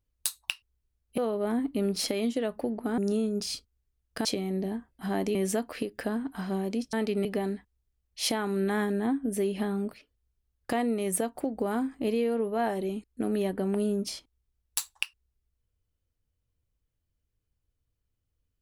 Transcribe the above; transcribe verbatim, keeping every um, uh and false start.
Eizooba emigisha y'enjura kugwa nyingi kyenda ahari neeza kuhika ahari kandi nigana shaaha munaana z'eihangwe kandi neeza kugwa eri ey'orubaare n'omuyaga mwingi.